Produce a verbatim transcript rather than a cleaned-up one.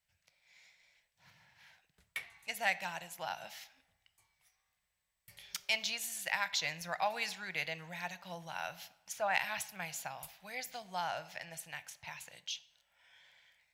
is that God is love. And Jesus' actions were always rooted in radical love. So I asked myself, where's the love in this next passage?